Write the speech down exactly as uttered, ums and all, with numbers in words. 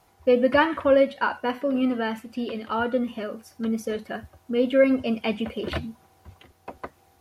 They began college at Bethel University in Arden Hills, Minnesota, majoring in education.